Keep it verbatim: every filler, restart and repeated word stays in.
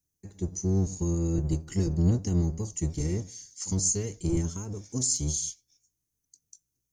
Pour euh, des clubs notamment portugais, français et arabes aussi.